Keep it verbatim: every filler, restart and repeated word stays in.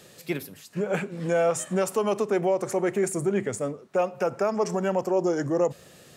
skirpsim šitą. Nes, nes tuo metu tai buvo toks labai keistas dalykas. Ten, ten, ten, ten va, žmonėm atrodo, jeigu yra